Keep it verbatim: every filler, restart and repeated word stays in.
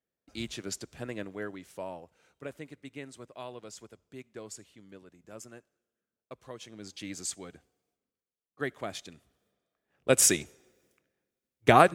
each of us, depending on where we fall. But I think it begins with all of us with a big dose of humility, doesn't it? Approaching him as Jesus would. Great question. Let's see. God